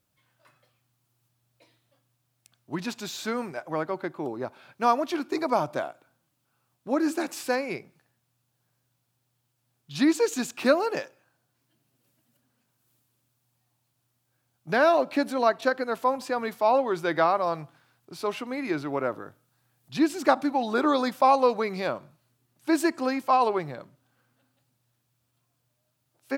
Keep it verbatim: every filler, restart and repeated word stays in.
We just assume that. We're like, okay, cool, yeah. No, I want you to think about that. What is that saying? Jesus is killing it. Now kids are like checking their phones, see how many followers they got on the social medias or whatever. Jesus got people literally following him, physically following him.